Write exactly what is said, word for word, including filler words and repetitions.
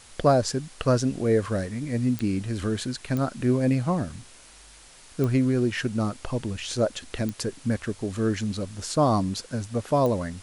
placid, pleasant way of writing, and indeed his verses cannot do any harm, though he really should not publish such attempts at metrical versions of the Psalms as the following.